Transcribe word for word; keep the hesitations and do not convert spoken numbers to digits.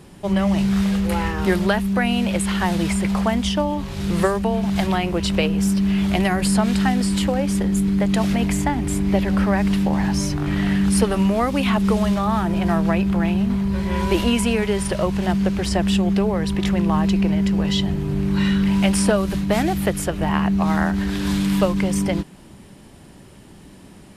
knowing. Wow. Your left brain is highly sequential, verbal, and language-based, and there are sometimes choices that don't make sense that are correct for us. So the more we have going on in our right brain, the easier it is to open up the perceptual doors between logic and intuition. Wow. And so the benefits of that are focused and